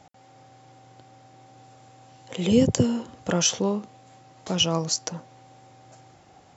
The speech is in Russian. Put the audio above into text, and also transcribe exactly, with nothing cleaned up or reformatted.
лето прошло пожалуйста